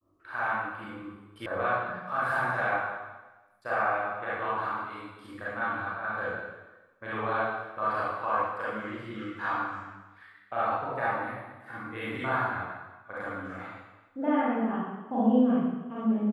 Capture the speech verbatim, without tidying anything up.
ทานกินกินแต่ว่าค่อนข้างจะจะอยากลองทำเองกินกันบ้างนะครับถ้าเกิดไม่รู้ว่าเราจะพอจะมีวิธีทำเอ่อพวกยำเนี้ยทำเองที่บ้านนะครับพอจะมีไหมได้ค่ะของนี่ค่ะทำเป็น